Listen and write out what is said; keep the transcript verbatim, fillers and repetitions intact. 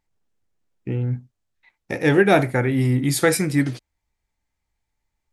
Sim. É, é verdade, cara. E isso faz sentido.